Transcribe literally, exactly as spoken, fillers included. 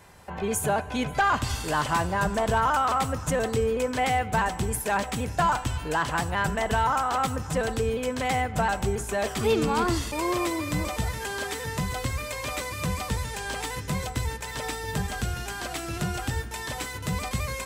सखीता लहंगा में राम चोली में बाबी सखीता लहंगा में राम चोली में बाबी सखी।